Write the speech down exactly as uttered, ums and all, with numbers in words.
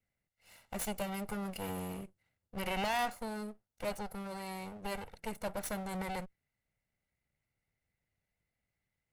Así también como que me relajo, trato como de ver qué está pasando en el